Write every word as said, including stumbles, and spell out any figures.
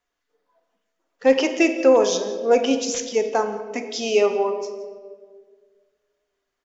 Как и ты тоже, логические там такие вот.